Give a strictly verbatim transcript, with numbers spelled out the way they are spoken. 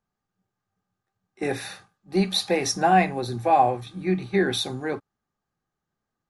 If Deep Space Nine was involved, you'd hear some real